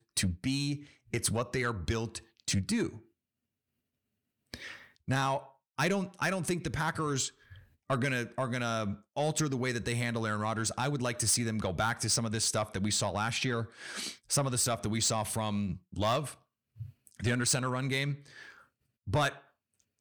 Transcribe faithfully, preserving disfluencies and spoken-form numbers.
to be. It's what they are built to do. Now, I don't I don't think the Packers are gonna are gonna alter the way that they handle Aaron Rodgers. I would like to see them go back to some of this stuff that we saw last year, some of the stuff that we saw from Love, the under center run game. But